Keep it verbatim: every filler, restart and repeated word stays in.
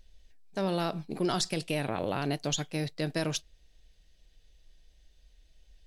tavallaan niin kuin askel kerrallaan, että osakeyhtiön perustaminen